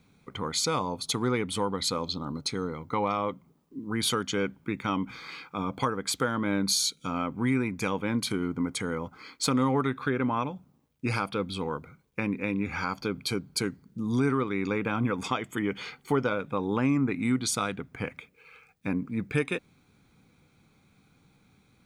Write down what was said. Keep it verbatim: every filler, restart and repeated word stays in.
to ourselves to really absorb ourselves in our material. Go out, research it, become uh, part of experiments, uh, really delve into the material. So in order to create a model, you have to absorb. And and you have to, to to literally lay down your life for you for the, the lane that you decide to pick. And you pick it.